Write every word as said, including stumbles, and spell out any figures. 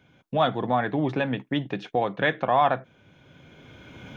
moegurmaanide uus lemmik vintage pood Retro Art